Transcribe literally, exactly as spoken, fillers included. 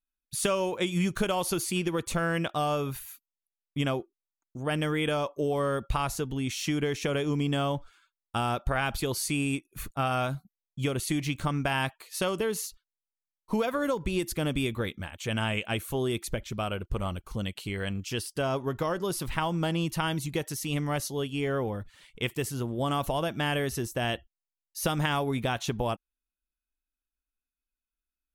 so you could also see the return of, you know, Ren Narita or possibly Shooter, Shota Umino. Uh, perhaps you'll see uh, Yodatsuji come back. So there's whoever it'll be, it's going to be a great match. And I, I fully expect Shibata to put on a clinic here. And just uh, regardless of how many times you get to see him wrestle a year or if this is a one-off, all that matters is that somehow we got Shibata.